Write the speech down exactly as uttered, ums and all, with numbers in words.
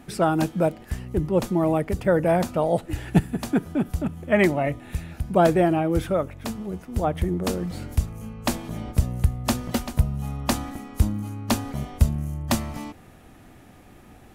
on it, but it looked more like a pterodactyl. Anyway, by then I was hooked with watching birds.